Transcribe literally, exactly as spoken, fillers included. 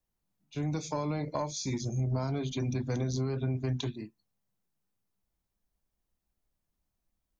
During the following off-season, he managed in the Venezuelan Winter League.